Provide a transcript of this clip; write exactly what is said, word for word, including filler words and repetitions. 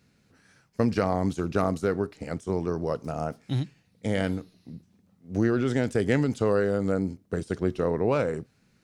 from jobs or jobs that were canceled or whatnot. Mm-hmm. And we were just going to take inventory and then basically throw it away.